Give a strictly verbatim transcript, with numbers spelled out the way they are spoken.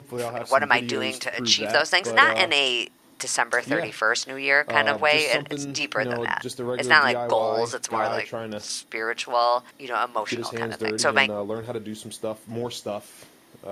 what am I doing to achieve that, those things? But, Not uh, in a December thirty-first yeah. New Year kind uh, of way. It's deeper you know, than that. Just it's not like D I Y goals. It's more like trying to spiritual, you know, emotional kind of thing. So and, uh, learn how to do some stuff, more stuff.